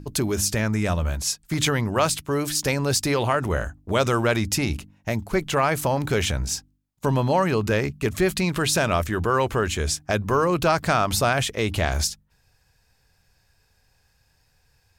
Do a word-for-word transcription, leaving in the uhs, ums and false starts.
to withstand the elements. Featuring rust-proof stainless steel hardware, weather-ready teak, and quick-dry foam cushions. For Memorial Day, get fifteen percent off your Burrow purchase at burrow dot com slash A cast.